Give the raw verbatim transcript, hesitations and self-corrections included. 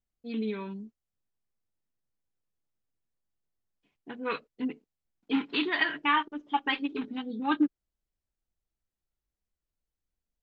Helium. Also im, im Edelgas ist tatsächlich im Perioden